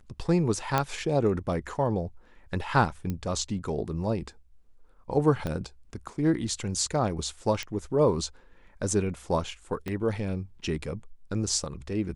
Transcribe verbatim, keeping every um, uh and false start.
The plain was half shadowed by Carmel and half in dusty golden light. Overhead, the clear eastern sky was flushed with rose, as it had flushed for Abraham, Jacob, and the son of David.